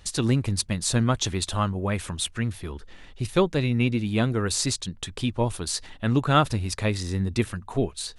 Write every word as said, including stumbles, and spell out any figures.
Mister Lincoln spent so much of his time away from Springfield, he felt that he needed a younger assistant to keep office and look after his cases in the different courts.